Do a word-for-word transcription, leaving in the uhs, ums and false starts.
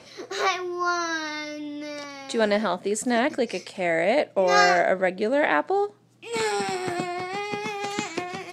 I want. Do you want a healthy snack like a carrot or no. a regular apple? No.